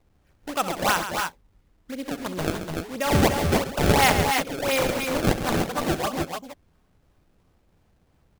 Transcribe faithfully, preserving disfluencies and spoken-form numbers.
ผู้กำกับบอกว่าไม่ได้พูดคำหนึ่งวิดีโอแค่แค่เอเอต้องบอกว่า